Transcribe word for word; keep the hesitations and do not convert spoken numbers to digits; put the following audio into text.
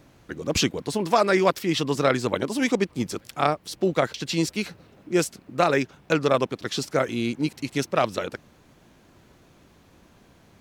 Na przykład, to są dwa najłatwiejsze do zrealizowania, to są ich obietnice, a w spółkach szczecińskich jest dalej Eldorado Piotra Chrzystka i nikt ich nie sprawdza.